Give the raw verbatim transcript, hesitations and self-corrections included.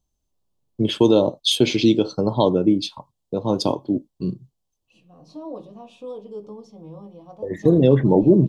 你说的确实是一个很好的立场，很好的角度，嗯，是吧？虽然我觉得他说的这个东西没问题哈，但本身没有什么讲的这个问